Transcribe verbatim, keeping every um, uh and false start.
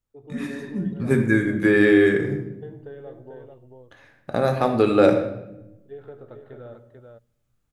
دي دي دي. انت ايه الاخبار؟ انا الحمد لله. ايه خططك كده؟